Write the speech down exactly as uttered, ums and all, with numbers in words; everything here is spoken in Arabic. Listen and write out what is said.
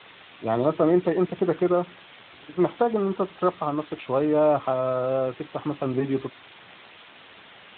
يعني مثلا انت انت كده كده محتاج ان انت ترفع عن نفسك شويه، هتفتح مثلا فيديو